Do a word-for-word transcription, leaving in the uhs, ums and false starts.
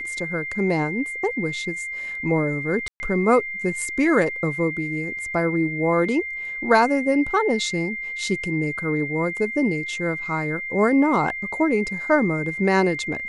to her commands and wishes, moreover, to promote the spirit of obedience by rewarding rather than punishing. She can make her rewards of the nature of higher or not, according to her mode of management.